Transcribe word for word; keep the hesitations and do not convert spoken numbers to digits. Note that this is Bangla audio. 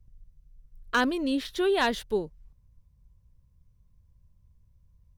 আমি নিশ্চয়ই আসব।